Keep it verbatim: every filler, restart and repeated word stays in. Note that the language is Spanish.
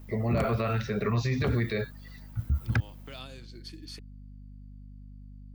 ¿Cómo la pasas en el centro? No sé si te fuiste. No, pero, sí, sí.